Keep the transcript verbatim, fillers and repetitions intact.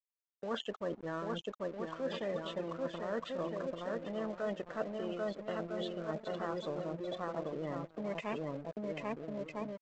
quite yarn, quite yarn, crochet a chain with a large hook, and then I'm going to cut these and use them as tassels on the top of the end. And your trap, and your trap, and your trap.